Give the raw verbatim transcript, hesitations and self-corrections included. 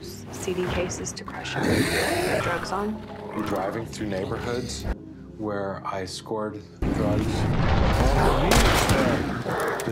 C D cases to crush up and drugs on. Driving through neighborhoods where I scored drugs.